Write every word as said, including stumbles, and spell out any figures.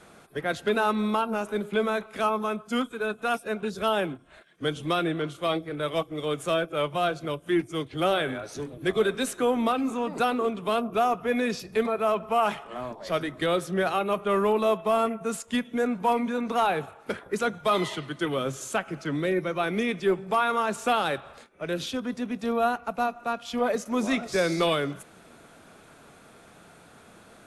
Wenn kein Spinner am Mann hast, den Flimmerkram, wann tust du dir das endlich rein? Mensch Manni, Mensch Frank, in der Rock'n'Roll-Zeit, da war ich noch viel zu klein. Ne gute Disco, Mann, so dann und wann, da bin ich immer dabei. Schau die Girls mir an auf der Rollerbahn, das gibt mir ein Bomben-Drive. Ich sag Bam-Shubidua, suck it to me, baby, I need you by my side. Oder Shubidubidua, abab, abab, ist Musik der neuen